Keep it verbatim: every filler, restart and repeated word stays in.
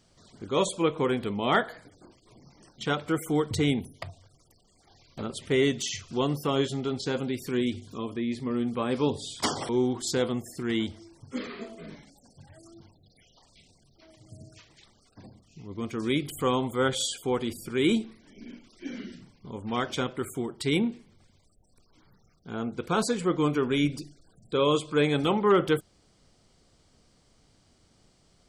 The Gospel according to Mark, chapter fourteen. That's page one thousand seventy-three of these maroon Bibles, oh seven three. We're going to read from verse forty-three of Mark chapter fourteen. And the passage we're going to read does bring a number of different